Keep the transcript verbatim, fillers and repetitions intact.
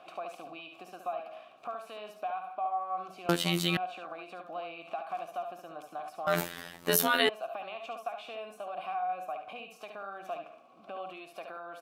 twice a week. This is like purses, bath bombs, you know, changing out your razor blade, that kind of stuff is in this next one. This one is a financial section, so it has like paid stickers, like bill due stickers.